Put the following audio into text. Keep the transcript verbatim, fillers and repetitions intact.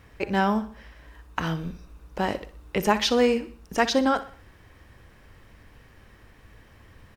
right now. Um, but it's actually, it's actually not